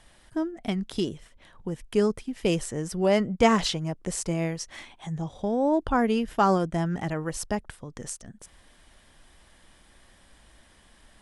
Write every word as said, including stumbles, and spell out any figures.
Malcolm and Keith, with guilty faces, went dashing up the stairs, and the whole party followed them at a respectful distance.